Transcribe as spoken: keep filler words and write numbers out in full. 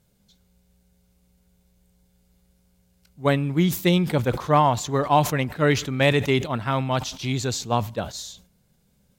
When we think of the cross, we're often encouraged to meditate on how much Jesus loved us.